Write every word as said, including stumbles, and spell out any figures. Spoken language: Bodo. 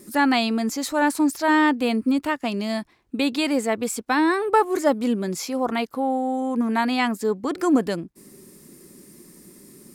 जानाय मोनसे सरासनस्रा डेन्टनि थाखायनो बे गेरेजा बेसेबांबा बुरजा बिल मोनसे हरनायखौ नुनानै आं जोबोद गोमोदों!